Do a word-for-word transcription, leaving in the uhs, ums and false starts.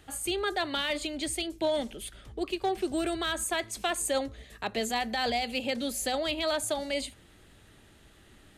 acima da margem de cem pontos, o que configura uma satisfação, apesar da leve redução em relação ao mês de